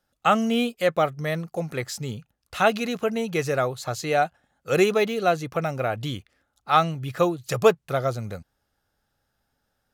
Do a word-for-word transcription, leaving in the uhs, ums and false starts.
आंनि एपार्टमेन्ट कम्प्लेक्सनि थागिरिफोरनि गेजेराव सासेआ ओरैबायदि लाजिफोनांग्रा दि आं बिखौ जोबोद रागा जोंदों!